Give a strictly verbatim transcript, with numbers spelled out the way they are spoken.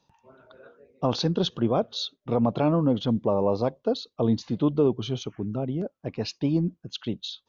Els centres privats remetran un exemplar de les actes a l'Institut d'Educació Secundària a què estiguin adscrits.